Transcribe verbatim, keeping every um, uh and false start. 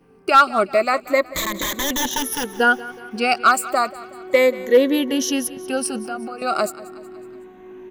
त्या हॉटेलांतले पंजाबी डिशीज सुद्दां जे आसतात ते ग्रेवी डिशीज त्यो सुद्दां बऱ्यो आसतात.